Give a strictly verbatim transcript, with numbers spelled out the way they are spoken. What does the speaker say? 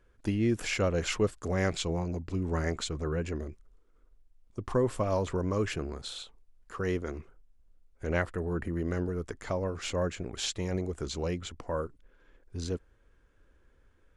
The youth shot a swift glance along the blue ranks of the regiment. The profiles were motionless, craven, and afterward he remembered that the color sergeant was standing with his legs apart, as if